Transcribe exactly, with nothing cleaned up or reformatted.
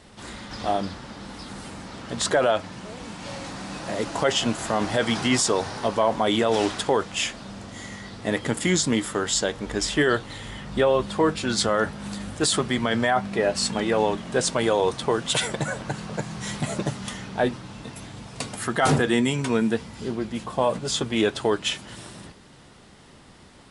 Um, I just got a, a question from Heavy Diesel about my yellow torch, and it confused me for a second because here yellow torches are, this would be my map gas, my yellow, that's my yellow torch. I forgot that in England it would be called, this would be a torch